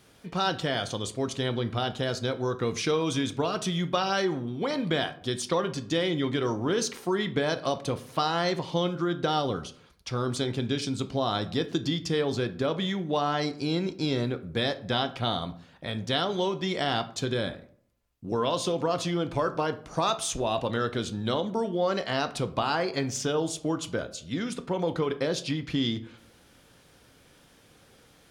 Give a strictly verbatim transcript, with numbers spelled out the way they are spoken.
Podcast on the Sports Gambling Podcast Network of shows is brought to you by WynnBET. Get started today and you'll get a risk-free bet up to five hundred dollars. Terms and conditions apply. Get the details at W Y N N bet dot com and download the app today. We're also brought to you in part by PropSwap, America's number one app to buy and sell sports bets. Use the promo code S G P